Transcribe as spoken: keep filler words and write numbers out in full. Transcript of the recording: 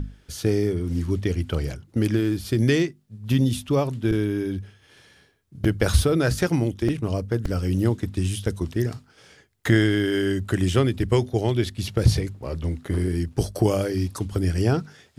c'est au niveau territorial. Mais le, c'est né d'une histoire de, de personnes assez remontées. Je me rappelle de la Réunion qui était juste à côté, là, que, que les gens n'étaient pas au courant de ce qui se passait, quoi. Donc, euh, et pourquoi, et ils ne comprenaient rien.